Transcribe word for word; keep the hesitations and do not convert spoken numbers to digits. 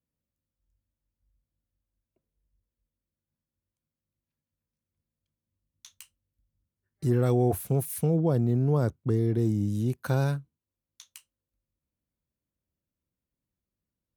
Ìràwọ̀ funfun wà nínú àpẹẹrẹ ìyíká.